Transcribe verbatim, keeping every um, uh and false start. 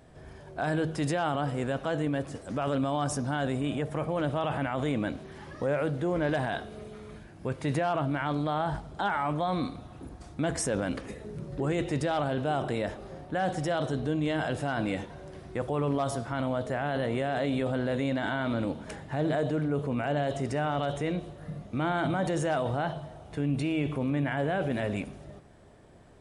أهل التجارة إذا قدمت بعض المواسم هذه يفرحون فرحا عظيما ويعدون لها، والتجارة مع الله أعظم مكسبا، وهي التجارة الباقية لا تجارة الدنيا الفانية. يقول الله سبحانه وتعالى: يا أيها الذين آمنوا هل أدلكم على تجارة ما, ما جزاؤها تنجيكم من عذاب أليم.